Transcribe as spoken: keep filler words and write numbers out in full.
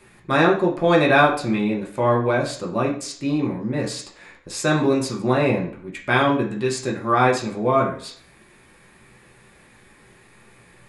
My uncle pointed out to me in the far west a light steam or mist, a semblance of land, which bounded the distant horizon of waters.